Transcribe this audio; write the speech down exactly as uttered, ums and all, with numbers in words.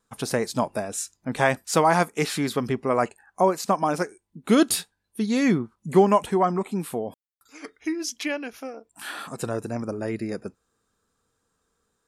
have to say it's not theirs, okay? So I have issues when people are like, oh, it's not mine. It's like, good for you. You're not who I'm looking for. Who's Jennifer? I don't know, the name of the lady at the